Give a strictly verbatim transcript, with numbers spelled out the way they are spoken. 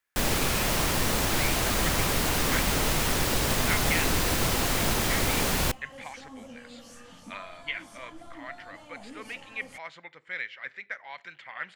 Impossibleness. Uh, yeah, of Contra, but still making it possible to finish. I think that oftentimes